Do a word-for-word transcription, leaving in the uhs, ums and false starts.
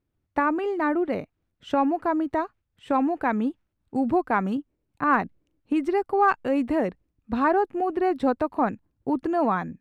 ᱛᱟᱢᱤᱞᱱᱟᱲᱩ ᱨᱮ ᱥᱚᱢᱚᱠᱟᱢᱤᱛᱟ, ᱥᱚᱢᱚᱠᱟᱢᱤ, ᱩᱵᱷᱚᱠᱟᱢᱤ ᱟᱨ ᱦᱤᱡᱲᱟᱹ ᱠᱚᱣᱟᱜ ᱟᱹᱭᱫᱷᱟᱹᱨ ᱵᱷᱟᱨᱚᱛ ᱢᱩᱫᱽᱨᱮ ᱡᱷᱚᱛᱚ ᱠᱷᱚᱱ ᱩᱛᱱᱟᱹᱣᱟᱱ ᱾